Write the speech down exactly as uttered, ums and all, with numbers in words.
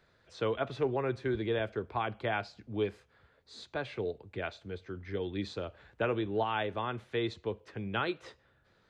So episode one oh two of the Get After podcast with special guest, Mister Joe Lisa. That'll be live on Facebook tonight.